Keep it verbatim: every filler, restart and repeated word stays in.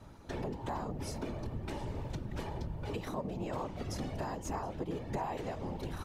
Teils. Ich kann meine Arbeit zum Teil selber einteilen und ich